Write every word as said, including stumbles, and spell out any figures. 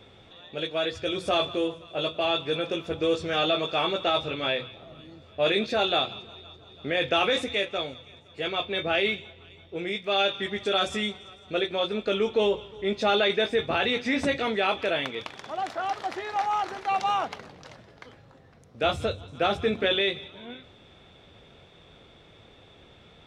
मलिक वारिस कल्लू साहब को अल्लाह पाक जन्नतुल फिरदौस में आला मकाम अता फरमाए। और इंशाअल्लाह मैं दावे से कहता हूँ कि हम अपने भाई उम्मीदवार पीपी चौरासी मलिक मौजूम कल्लू को इंशाअल्लाह इधर से भारी अक्सर से कामयाब कराएंगे। दस दस दिन पहले